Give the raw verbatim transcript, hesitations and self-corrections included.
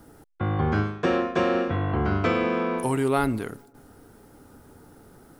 Audiolandr.